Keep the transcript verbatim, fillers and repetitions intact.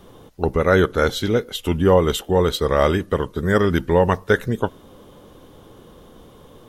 Operaio tessile, studiò alle scuole serali per ottenere il diploma tecnico